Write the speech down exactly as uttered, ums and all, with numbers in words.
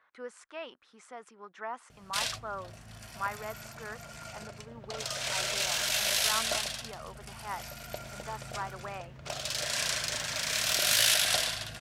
To escape, he says he will dress in my clothes, my red skirt, and the blue waist I wear, and the brown mantilla over the head, and thus ride away.